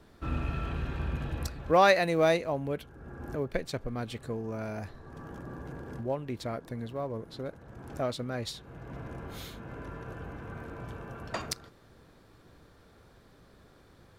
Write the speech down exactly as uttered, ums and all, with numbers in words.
Right, anyway, onward. Oh, we picked up a magical uh, wandy type thing as well by the looks of it. Oh, it's a mace.